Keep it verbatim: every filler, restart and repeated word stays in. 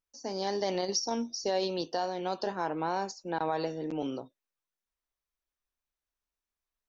Esta señal de Nelson se ha imitado en otras armadas navales del mundo.